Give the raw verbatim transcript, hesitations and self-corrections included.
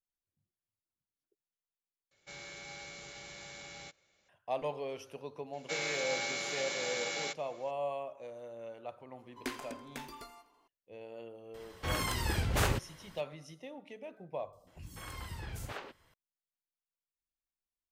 Alors, euh, je te recommanderais euh, de faire euh, Ottawa, euh, la Colombie-Britannique. Euh, quoi, City, t'as visité au Québec ou pas?